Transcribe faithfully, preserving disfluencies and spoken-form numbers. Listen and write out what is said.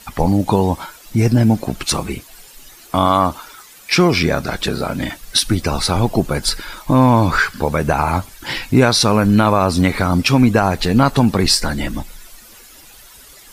a ponúkol jednému kupcovi. A čo žiadate za ne? Spýtal sa ho kupec. Och, povedá, ja sa len na vás nechám, čo mi dáte, na tom pristanem.